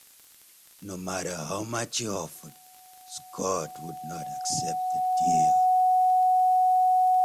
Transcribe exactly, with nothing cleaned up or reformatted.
No matter how much he offered, Scott would not accept the deal.